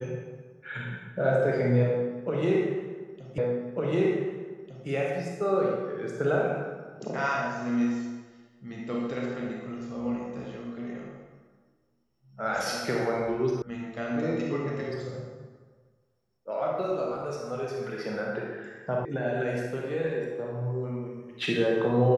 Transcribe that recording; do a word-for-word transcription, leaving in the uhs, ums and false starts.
Ah, está genial. Oye, oye, ¿y has visto Interestelar? Ah, es de mis mi top tres películas favoritas, yo creo. Ah, sí, qué Sí, buen gusto. me encanta. ¿A Qué, ti qué por qué buen te gusta? gusto. No, toda la banda sonora es impresionante. Ah, La, la historia está muy, muy, muy chida. Como